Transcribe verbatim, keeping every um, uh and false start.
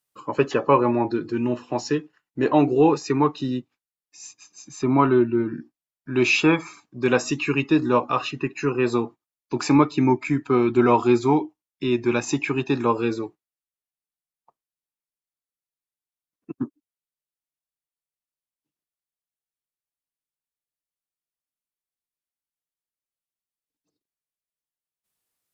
En fait, il n'y a pas vraiment de, de nom français, mais en gros, c'est moi qui, c'est moi le, le, le chef de la sécurité de leur architecture réseau. Donc c'est moi qui m'occupe euh, de leur réseau et de la sécurité de leur réseau.